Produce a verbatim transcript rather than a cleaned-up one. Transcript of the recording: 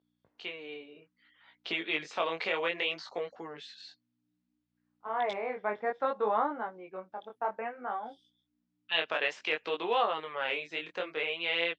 Que, que eles falam que é o Enem dos concursos. Ah, é? Vai ter todo ano, amiga? Eu não tava sabendo, não. É, parece que é todo ano, mas ele também é